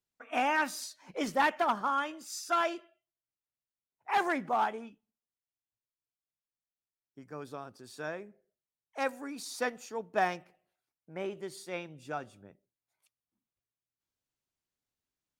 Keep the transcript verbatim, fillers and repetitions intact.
ass? Is that the hindsight? Everybody. He goes on to say, every central bank made the same judgment.